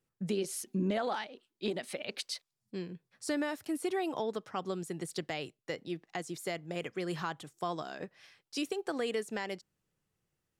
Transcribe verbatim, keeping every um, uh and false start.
this melee, in effect. Mm. So, Murph, considering all the problems in this debate that, you've, as you've said, made it really hard to follow, do you think the leaders managed